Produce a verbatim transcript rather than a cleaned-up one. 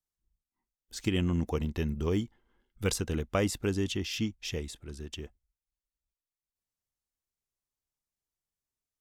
Scrie în unu Corinteni doi, versetele paisprezece și șaisprezece.